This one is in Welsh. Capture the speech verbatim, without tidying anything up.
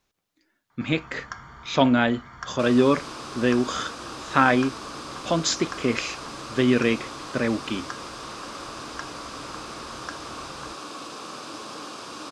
Mhic, llongau, chwaraewr, fuwch, thai, pont sticyll, feurig, drewgi.